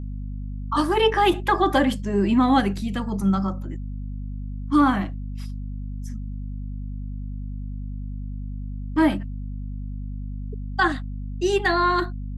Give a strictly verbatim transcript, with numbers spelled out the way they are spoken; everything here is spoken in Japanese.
アフリカ行ったことある人、今まで聞いたことなかったです。はい。そはい。あ、いいなぁ。